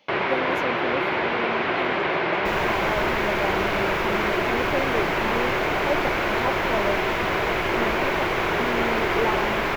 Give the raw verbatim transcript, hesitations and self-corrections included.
ยังไงส่งถึงลูกค้าดีนะเราธรรมดามีมีทั้งเครื่องดื่มทั้งให้กับครอบครัวเลยนะให้กับมีร้าน